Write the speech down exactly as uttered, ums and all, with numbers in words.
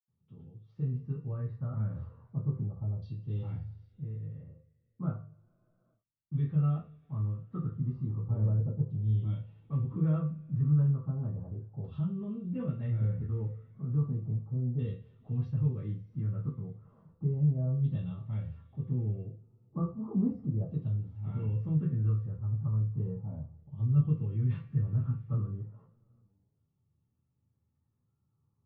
と先日お会いした、はい、まあ、時の話で、はい、えー、まあ、上から、あの、ちょっと厳しいことを言われたときに、はいはい、まあ、僕が自分なりの考えでやはり、こう、反論ではないんですけど、はい、その上司の意見組んで、こうした方がいいっていうような、ちょっと提案みたいなことを、はい、まあ、僕無意識でやってたんですけど、はい、その時の上司がたまたまいて、はい、あんなことを言うやつではなかったのに、